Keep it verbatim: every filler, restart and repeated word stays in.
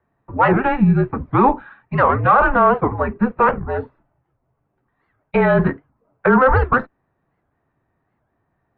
Why did I do this? Boo! You know, I'm not enough. I'm like this, that, and this. And I remember the first